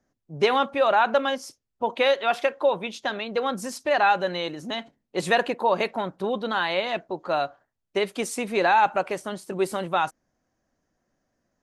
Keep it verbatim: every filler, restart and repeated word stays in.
Deu uma piorada, mas porque eu acho que a Covid também deu uma desesperada neles, né? Eles tiveram que correr com tudo na época, teve que se virar para a questão de distribuição de vacina.